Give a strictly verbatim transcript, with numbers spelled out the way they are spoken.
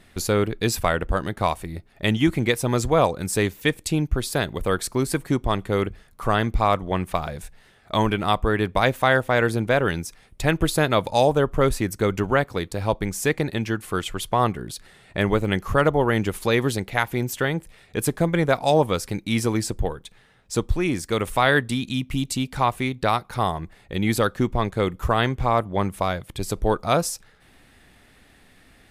Episode is Fire Department Coffee, and you can get some as well and save fifteen percent with our exclusive coupon code crime pod fifteen. Owned and operated by firefighters and veterans, ten percent of all their proceeds go directly to helping sick and injured first responders. And with an incredible range of flavors and caffeine strength, it's a company that all of us can easily support. So please go to fire dept coffee dot com and use our coupon code crime pod fifteen to support us.